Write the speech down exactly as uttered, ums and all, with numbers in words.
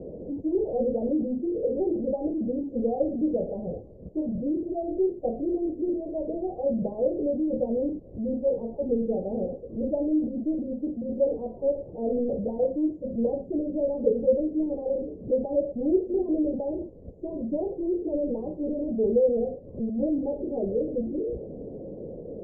इसलिए और vitamin B की इवन विटामिन बी ट्वेल्व भी करता है। तो बी ट्वेल्व की सप्लीमेंट्स भी दिए जाते हैं और डाइट में भी विटामिन बी ट्वेल्व आपको मिल जाता है। Vitamin B to be six B twelve आपको ड्राई फ्रूट्स नट्स से मिल जाएगा, वेजिटेबल्स में हमारे मिलता है, फ्रूट्स में हमें मिलता है। तो जो फ्रूट्स मैंने लास्ट वीडियो में बोले हैं वो मत खाइए, क्योंकि